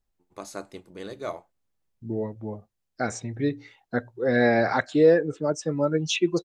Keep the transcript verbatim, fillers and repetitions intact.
Um passatempo bem legal. Boa, boa. Ah, sempre. É, aqui é, no final de semana a gente